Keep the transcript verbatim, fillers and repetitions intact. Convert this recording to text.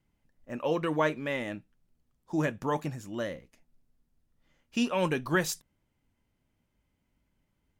an older white man who had broken his leg. He owned a grist.